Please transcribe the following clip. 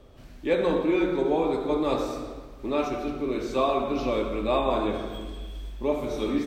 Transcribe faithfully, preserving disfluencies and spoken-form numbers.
Jednom prilikom ovdje kod nas u našoj crkvenoj sali držao je predavanje profesor